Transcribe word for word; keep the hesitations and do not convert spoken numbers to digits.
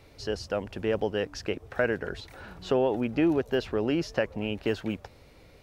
system to be able to escape predators. So what we do with this release technique is we